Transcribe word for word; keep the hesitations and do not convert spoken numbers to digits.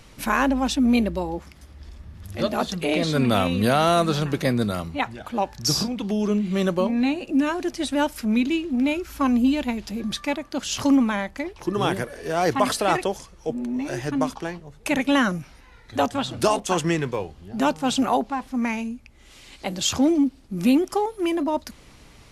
Vader was een Minnebo. Dat, dat is een bekende is een naam. Ja, dat is een bekende naam. Ja, ja. Klopt. De groenteboeren Minnebo? Nee, nou dat is wel familie. Nee, van hier heet Heemskerk toch Schoenenmaker. Schoenenmaker, ja, ja Bachstraat toch? Op nee, het Bachplein? Of? Kerklaan. Dat was, dat was Minnebo. Ja. Dat was een opa van mij. En de schoenwinkel Minnebo op de